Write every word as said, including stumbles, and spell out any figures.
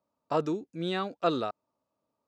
ಅದು ಮಿಯಾಂವ್ ಅಲ್ಲ.